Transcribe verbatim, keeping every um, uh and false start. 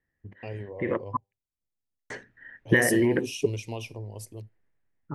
ايوه اه بيبقى اه. بحس لا ان هو اللي يبقى مش مش مشروم اصلا.